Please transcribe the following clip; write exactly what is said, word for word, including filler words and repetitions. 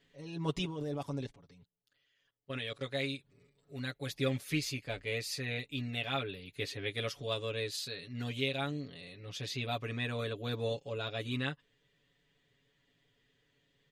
el motivo del bajón del Sporting? Bueno, yo creo que hay una cuestión física que es eh, innegable y que se ve que los jugadores eh, no llegan. Eh, no sé si va primero el huevo o la gallina.